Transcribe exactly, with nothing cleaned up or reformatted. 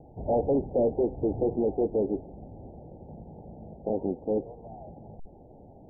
I think that's it. We're taking a good break. Thank you, Chris.